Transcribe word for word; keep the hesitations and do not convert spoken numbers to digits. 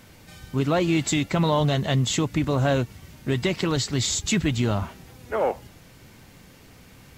We'd like you to come along and, and show people how ridiculously stupid you are. No.